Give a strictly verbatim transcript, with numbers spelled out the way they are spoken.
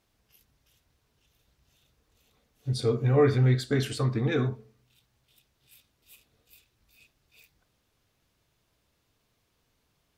And so in order to make space for something new,